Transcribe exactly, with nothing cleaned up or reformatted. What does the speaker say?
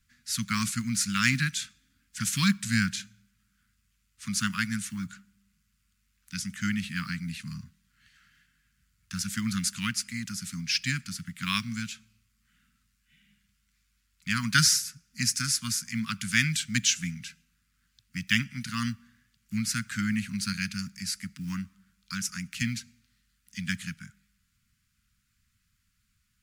sogar für uns leidet, verfolgt wird von seinem eigenen Volk, dessen König er eigentlich war. Dass er für uns ans Kreuz geht, dass er für uns stirbt, dass er begraben wird. Ja, und das ist das, was im Advent mitschwingt. Wir denken dran, unser König, unser Retter ist geboren als ein Kind in der Krippe.